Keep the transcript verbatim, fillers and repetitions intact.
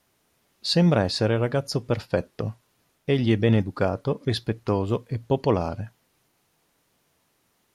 Sembra essere il ragazzo perfetto: egli è ben educato, rispettoso e popolare.